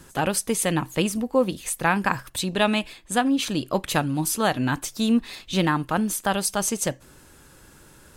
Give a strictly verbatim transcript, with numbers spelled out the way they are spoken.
Starosty se na facebookových stránkách v Příbrami zamýšlí občan Mosler nad tím, že nám pan starosta sice